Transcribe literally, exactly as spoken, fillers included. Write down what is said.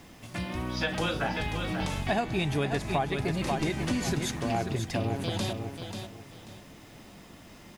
Simple as that. Simple as that. I hope you enjoyed this project, and if you did, please subscribe and tell a friend.